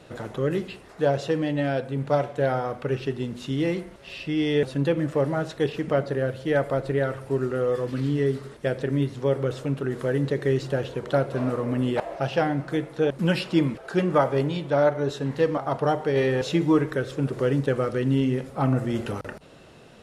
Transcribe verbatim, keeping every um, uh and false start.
catolici, de asemenea din partea președinției, și suntem informați că și Patriarhia, Patriarhul României, i-a trimis vorbă Sfântului Părinte că este așteptat în România. Așa încât nu știm când va veni, dar suntem aproape siguri că Sfântul Părinte va veni anul viitor.